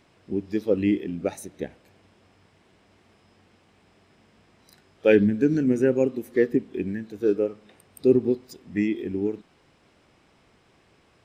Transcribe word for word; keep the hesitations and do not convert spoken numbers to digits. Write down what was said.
وتضيفها للبحث بتاعك. طيب من ضمن المزايا برضو في كاتب ان انت تقدر تربط بالوورد